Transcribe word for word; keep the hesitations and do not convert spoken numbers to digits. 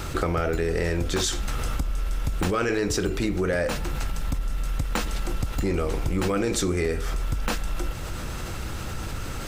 come out of there, and just running into the people that, you know, you run into here.